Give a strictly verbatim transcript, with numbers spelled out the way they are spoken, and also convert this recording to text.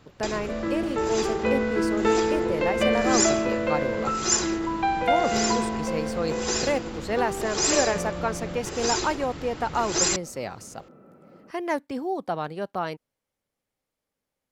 Mutta näin erikoiset episodit eteläisellä Rautatiekadulla. Volt-kuski seisoi reppu selässään pyöränsä kanssa keskellä ajotietä autojen seassa. Hän näytti huutavan jotain